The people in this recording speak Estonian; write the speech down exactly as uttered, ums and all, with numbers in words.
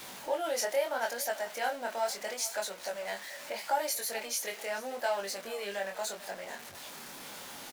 Olulise teemana tõstatati andmebaaside ristkasutamine ehk karistusregistrite ja muu taolise piiriülene kasutamine.